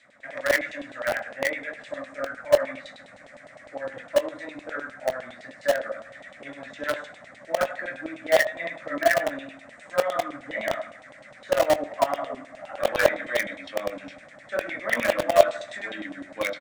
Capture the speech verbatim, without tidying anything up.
Directions or affidavits from third parties or deposing third parties, et cetera. It was just what could we get incrementally from them. So, um, the way the agreement was, so the agreement was to. What do you request?